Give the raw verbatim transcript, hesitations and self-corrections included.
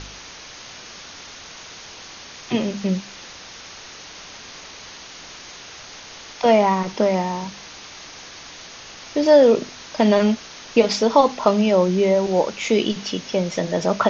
嗯嗯嗯，对啊对啊，就是可能有时候朋友约我去一起健身的时候，可